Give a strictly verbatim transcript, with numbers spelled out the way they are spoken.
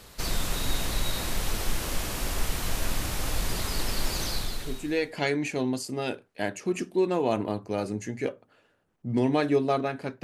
Kötülüğe kaymış olmasına yani çocukluğuna varmak lazım. Çünkü normal yollardan kat